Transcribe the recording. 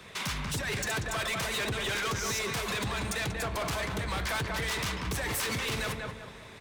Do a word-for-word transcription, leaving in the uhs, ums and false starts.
Shake that body, cause you know you look neat. Them on them top of like them a concrete. Sexy me,